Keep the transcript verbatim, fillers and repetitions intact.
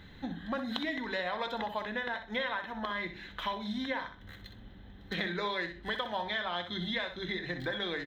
มันเหี้ยอยู่แล้วเราจะมองเขาในแง่ร้ายทำไมเขาเหี้ยเห็นเลยไม่ต้องมองแง่ร้ายคือเหี้ยคือเห็นเห็นได้เลย